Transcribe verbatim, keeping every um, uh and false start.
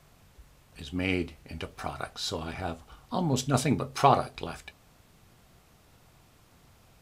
is made into products. So I have almost nothing but product left.